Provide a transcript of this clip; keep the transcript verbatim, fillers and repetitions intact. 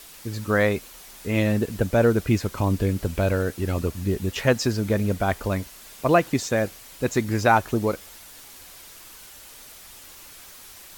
is great. And the better the piece of content, the better, you know, the, the, the chances of getting a backlink. But like you said, that's exactly what